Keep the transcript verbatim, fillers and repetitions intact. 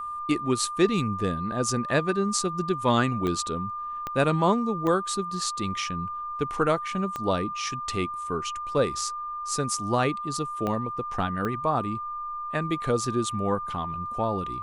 It was fitting, then, as an evidence of the divine wisdom, that among the works of distinction the production of light should take first place, since light is a form of the primary body, and because it is more common quality.